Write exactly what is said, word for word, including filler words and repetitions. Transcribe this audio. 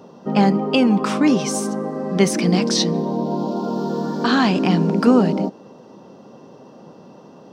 and increase this connection. I am good.